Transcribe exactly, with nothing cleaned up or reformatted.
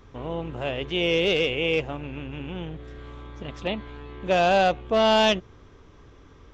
Om Bhajeham. So next line. Gappa